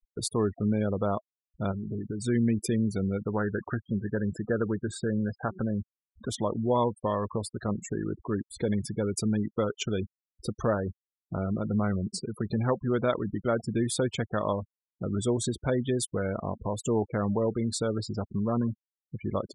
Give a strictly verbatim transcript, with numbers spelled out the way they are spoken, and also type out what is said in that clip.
the story from Neil about um, the, the Zoom meetings and the, the way that Christians are getting together. We're just seeing this happening just like wildfire across the country, with groups getting together to meet virtually to pray um, at the moment. If we can help you with that, we'd be glad to do so. Check out our uh, resources pages where our pastoral care and wellbeing service is up and running. If you'd like to